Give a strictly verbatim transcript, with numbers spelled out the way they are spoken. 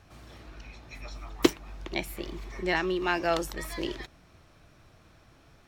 Let's see. Did I meet my goals this week?